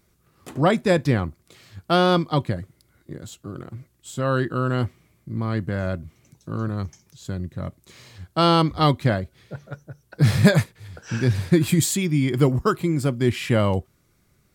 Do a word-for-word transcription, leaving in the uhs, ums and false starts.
Write that down. Um, okay. Yes, Erna. Sorry, Erna. My bad. Erna, send cup. Um, okay. You see the, the workings of this show.